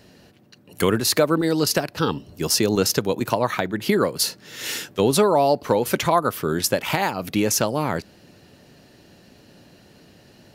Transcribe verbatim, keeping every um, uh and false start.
Go to discover mirrorless dot com. You'll see a list of what we call our hybrid heroes. Those are all pro photographers that have D S L Rs.